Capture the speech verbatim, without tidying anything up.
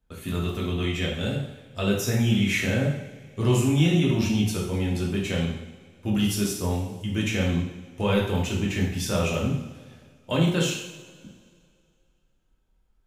Za chwilę do tego dojdziemy, ale cenili się, rozumieli różnicę pomiędzy byciem publicystą i byciem poetą czy byciem pisarzem. Oni też